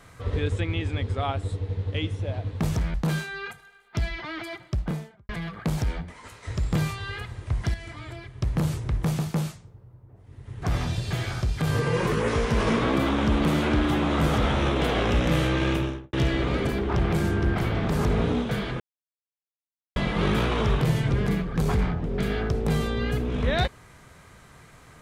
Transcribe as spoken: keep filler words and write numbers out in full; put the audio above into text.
Dude, this thing needs an exhaust ASAP.